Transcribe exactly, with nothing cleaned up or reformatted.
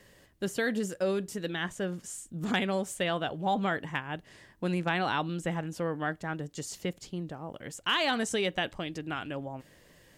The surge is owed to the massive vinyl sale that Walmart had when the vinyl albums they had in store were marked down to just fifteen dollars. I honestly, at that point, did not know Walmart.